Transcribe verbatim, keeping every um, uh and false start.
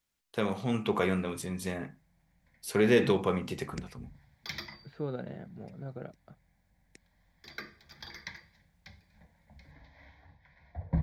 多分本とか読んでも全然、それでドーパミン出てくるんだと思う。そうだね。もう、だから、